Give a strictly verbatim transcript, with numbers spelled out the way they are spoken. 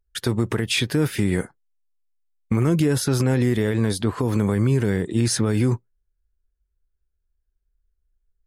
чтобы, прочитав ее, многие осознали реальность духовного мира и свою